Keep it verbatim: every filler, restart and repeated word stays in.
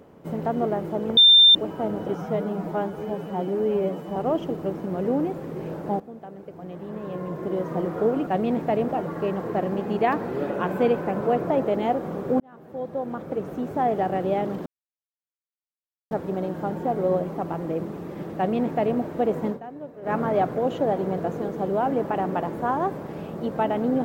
Presentando lanzamiento de la encuesta de nutrición, infancia, salud y desarrollo el próximo lunes, conjuntamente con el I N E y el Ministerio de Salud Pública. También estaremos para los que nos permitirá hacer esta encuesta y tener una foto más precisa de la realidad de nuestra primera infancia luego de esta pandemia. También estaremos presentando el programa de apoyo de alimentación saludable para embarazadas y para niños